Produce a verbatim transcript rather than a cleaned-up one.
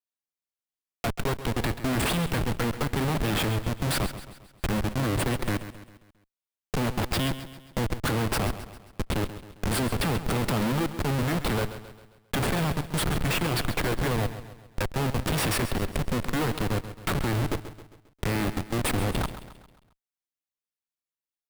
Toi, de ton côté, le film t'accompagne pas tellement, et j'aime beaucoup ça. J'aime beaucoup le fait que première partie, on te présente ça. Et la deuxième partie, on te présente un autre point de vue qui va te faire un peu plus réfléchir à ce que tu as vu avant. La première partie, c'est celle qui va tout conclure et qui va tout résoudre. Et du coup, tu regardes.